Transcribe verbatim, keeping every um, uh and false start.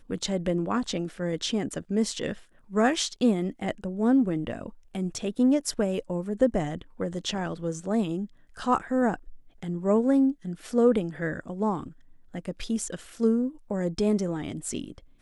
which had been watching for a chance of mischief, rushed in at the one window, and taking its way over the bed where the child was laying, caught her up, and rolling and floating her along like a piece of flue or a dandelion seed,